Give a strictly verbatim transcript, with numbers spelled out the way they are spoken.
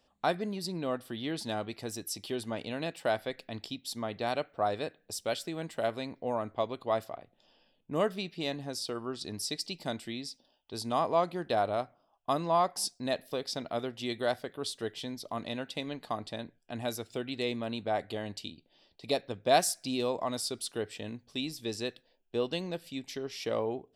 I've been using Nord for years now because it secures my internet traffic and keeps my data private, especially when traveling or on public Wi-Fi. NordVPN has servers in sixty countries, does not log your data, unlocks Netflix and other geographic restrictions on entertainment content, and has a thirty-day money-back guarantee. To get the best deal on a subscription, please visit building the future show